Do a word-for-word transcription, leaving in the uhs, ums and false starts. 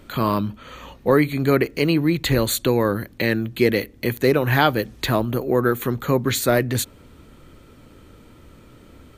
com, or you can go to any retail store and get it. If they don't have it, tell them to order from Cobraside Distribution.